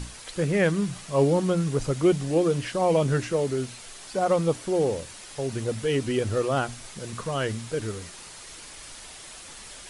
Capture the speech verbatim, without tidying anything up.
To him, a woman with a good woolen shawl on her shoulders sat on the floor, holding a baby in her lap and crying bitterly.